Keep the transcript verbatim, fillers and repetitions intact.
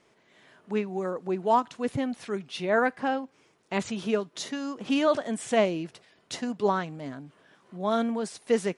We were we walked with him through Jericho as he healed two healed and saved two blind men. One was physically